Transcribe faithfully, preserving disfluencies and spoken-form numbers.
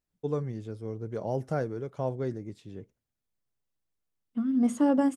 bulamayacağız orada. Bir altı ay böyle kavgayla geçecek. Yani mesela ben